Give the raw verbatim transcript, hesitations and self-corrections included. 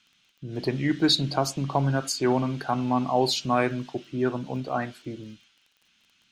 Mit den üblichen Tastenkombinationen kann man ausschneiden, kopieren und einfügen.